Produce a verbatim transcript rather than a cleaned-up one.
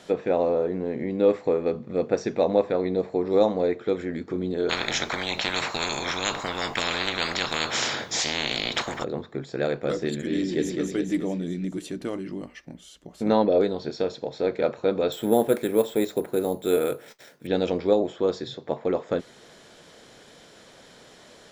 va faire euh, une, une offre, va, va passer par moi faire une offre aux joueurs. Moi avec l'offre, je vais lui communiquer, je vais communiquer l'offre aux joueurs, après on va en parler, il va me dire euh, s'il trouve par exemple que le salaire est pas ouais, assez élevé. Ils ne veulent pas être des grands négociateurs les joueurs, je pense. Pour ça. Non, bah oui, non, c'est ça, c'est pour ça qu'après, bah, souvent en fait les joueurs soit ils se représentent euh, via un agent de joueur ou soit c'est sur parfois leur famille.